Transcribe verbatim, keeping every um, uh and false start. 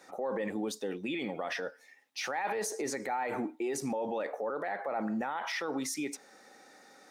Corbin, who was their leading rusher. Travis is a guy who is mobile at quarterback, but I'm not sure we see it